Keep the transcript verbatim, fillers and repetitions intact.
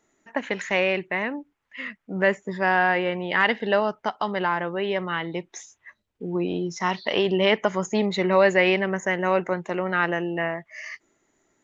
حتى في الخيال، فاهم؟ بس ف يعني عارف اللي هو تطقم العربية مع اللبس، ومش عارفة ايه اللي هي التفاصيل، مش اللي هو زينا مثلا اللي هو البنطلون على